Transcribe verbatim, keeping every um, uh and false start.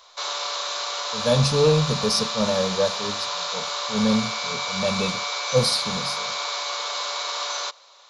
Eventually, the disciplinary records of both crewmen were amended posthumously.